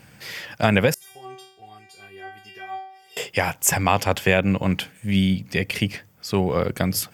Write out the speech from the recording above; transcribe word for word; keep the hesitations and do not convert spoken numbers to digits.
an der Westfront und äh, ja, wie die da ja, zermartert werden und wie der Krieg so äh, ganz